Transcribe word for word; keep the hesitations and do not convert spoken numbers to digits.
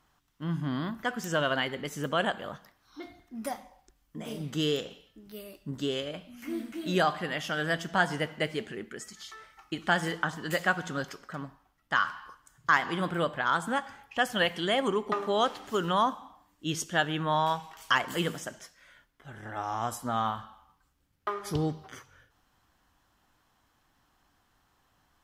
Mhm. Kako se zove ova najdalje? Si zaboravila? D. Ne, G. G. G. I okreneš onda, znači pazi gde ti je prvi prstić. I pazi, kako ćemo da čupkamo? Tako. Ajmo, idemo prvo prazna. Šta smo rekli? Levu ruku potpuno ispravimo. Ajmo, idemo sad. Prazna. Čup.